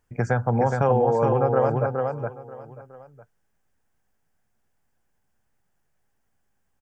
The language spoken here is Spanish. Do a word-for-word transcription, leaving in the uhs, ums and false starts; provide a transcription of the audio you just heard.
que sean famosas o alguna otra banda.